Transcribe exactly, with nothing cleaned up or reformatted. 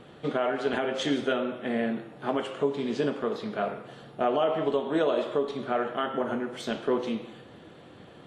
powders and how to choose them and how much protein is in a protein powder. Uh, a lot of people don't realize protein powders aren't one hundred percent protein.